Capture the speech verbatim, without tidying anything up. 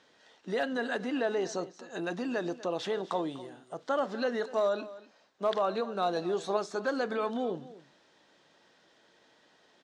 لأن الأدلة ليست الأدلة للطرفين قوية. الطرف الذي قال نضع اليمنى على اليسرى استدل بالعموم،